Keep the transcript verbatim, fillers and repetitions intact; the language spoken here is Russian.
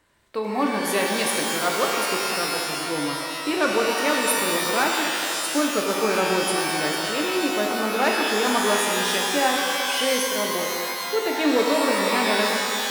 то можно взять несколько работ, поскольку ты работаешь дома, и работать. Я выстроила график, сколько какой работе уделять времени, по этому графику я могла совмещать пять-шесть работ. Вот таким вот образом я